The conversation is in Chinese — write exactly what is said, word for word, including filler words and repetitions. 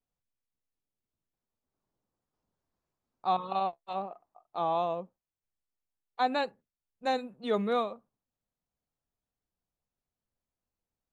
哦哦哦啊，那那有没有